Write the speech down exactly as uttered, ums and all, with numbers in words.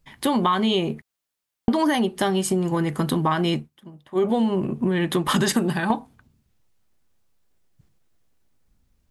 좀 많이, 동생 입장이신 거니까 좀 많이 좀 돌봄을 좀 받으셨나요?